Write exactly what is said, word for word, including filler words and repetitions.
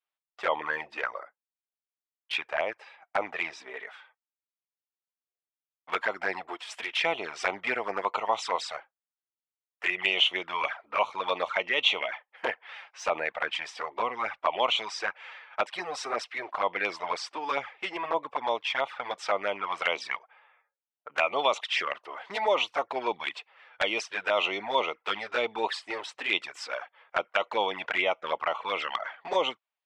Темное дело. Читает Андрей Зверев. Вы когда-нибудь встречали зомбированного кровососа? Ты имеешь в виду дохлого, но ходячего? Санай прочистил горло, поморщился, откинулся на спинку облезлого стула и, немного помолчав, эмоционально возразил. «Да ну вас к черту! Не может такого быть! А если даже и может, то не дай бог с ним встретиться. От такого неприятного прохожего может